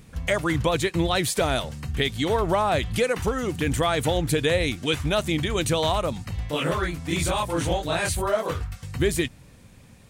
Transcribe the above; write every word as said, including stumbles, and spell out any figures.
Every budget and lifestyle. Pick your ride, get approved, and drive home today with nothing due until autumn. But hurry, these offers won't last forever. Visit